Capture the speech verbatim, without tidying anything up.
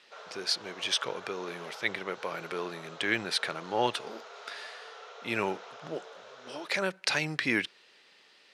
this, maybe just got a building or thinking about buying a building and doing this kind of model, you know, what what kind of time period